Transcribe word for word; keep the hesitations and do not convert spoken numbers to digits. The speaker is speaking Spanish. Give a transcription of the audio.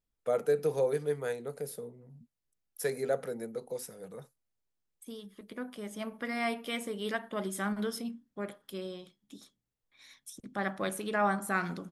Parte de tus hobbies me imagino que son seguir aprendiendo cosas, ¿verdad? Sí, yo creo que siempre hay que seguir actualizándose porque di, sí, para poder seguir avanzando.